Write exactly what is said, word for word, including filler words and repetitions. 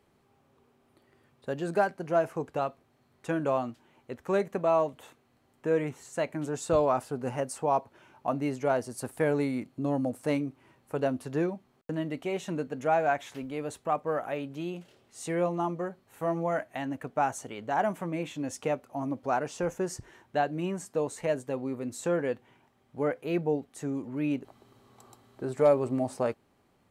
So I just got the drive hooked up, turned on. It clicked about thirty seconds or so after the head swap. On these drives, it's a fairly normal thing for them to do. An indication that the drive actually gave us proper I D, serial number, firmware, and the capacity. That information is kept on the platter surface. That means those heads that we've inserted were able to read. This drive was most likely